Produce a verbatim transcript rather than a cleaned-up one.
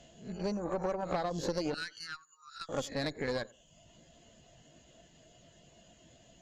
ಏನು ಉಪಕ್ರಮ ಪ್ರಾರಂಭಿಸಿದ ಇಲಾಖೆಯ ಪ್ರಶ್ನೆಯನ್ನು ಕೇಳಿದ್ದಾರೆ.